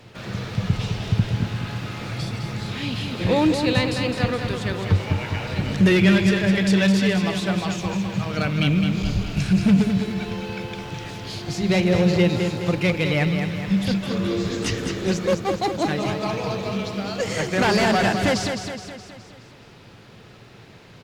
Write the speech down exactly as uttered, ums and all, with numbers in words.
Un silenci interruptor, segur. Deia que aquest silenci amb Marcel Massó, el gran mim. Si veia la gent, per què callem? Vale, ara, fes...